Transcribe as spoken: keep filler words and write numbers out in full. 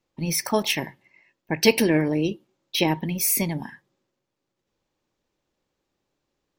Japanese culture, particularly Japanese cinema.